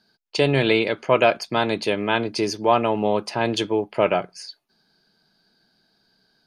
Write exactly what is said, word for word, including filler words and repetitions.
Generally, a product manager manages one or more tangible products.